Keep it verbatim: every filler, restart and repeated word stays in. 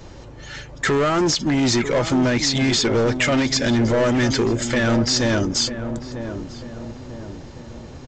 Quran's music often makes use of electronics and environmental found sounds.